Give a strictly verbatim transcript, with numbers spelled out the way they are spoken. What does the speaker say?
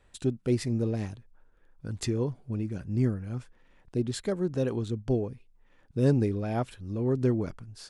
stood facing the lad, until, when he got near enough, they discovered that it was a boy. Then they laughed and lowered their weapons.